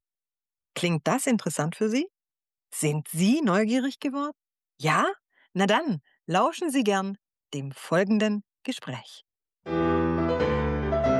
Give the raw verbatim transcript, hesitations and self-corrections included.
Klingt das interessant für Sie? Sind Sie neugierig geworden? Ja? Na dann, lauschen Sie gern dem folgenden Gespräch.